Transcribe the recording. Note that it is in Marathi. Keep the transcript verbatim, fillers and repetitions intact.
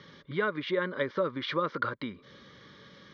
या विषयान ऐसा विश्वासघाती